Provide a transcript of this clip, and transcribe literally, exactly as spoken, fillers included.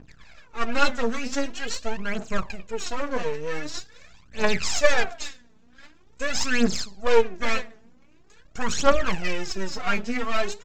I'm not the least interested in that fucking persona is. Except, this is what that persona is, is idealized